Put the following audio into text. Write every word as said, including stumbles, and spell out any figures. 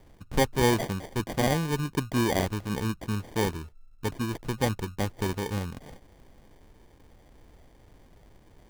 preparations for trying what he could do at it in eighteen forty, but he was prevented by fatal illness.